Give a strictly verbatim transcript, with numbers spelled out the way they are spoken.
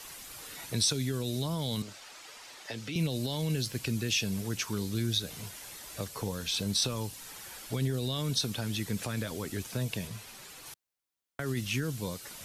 And so you're alone, and being alone is the condition which we're losing, of course. And so when you're alone, sometimes you can find out what you're thinking. I read your book,